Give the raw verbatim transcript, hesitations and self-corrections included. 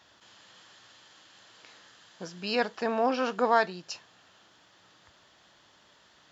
сбер ты можешь говорить